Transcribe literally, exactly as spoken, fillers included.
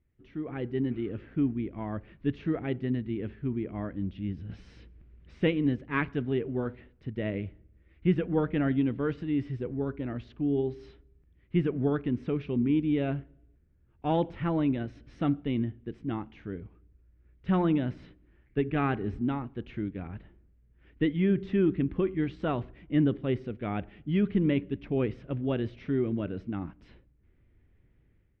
the true identity of who we are, the true identity of who we are in Jesus. Satan is actively at work today. He's at work in our universities. He's at work in our schools. He's at work in social media, all telling us something that's not true, telling us that God is not the true God, that you too can put yourself in the place of God. You can make the choice of what is true and what is not.